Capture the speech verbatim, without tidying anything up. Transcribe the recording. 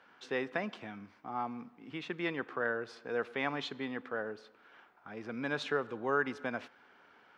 today, thank him. Um, he should be in your prayers. Their family should be in your prayers. Uh, he's a minister of the word. He's been a